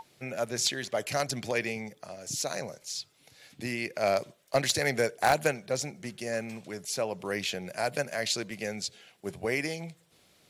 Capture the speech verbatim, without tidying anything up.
of this series by contemplating uh, silence. The uh, understanding that Advent doesn't begin with celebration. Advent actually begins with waiting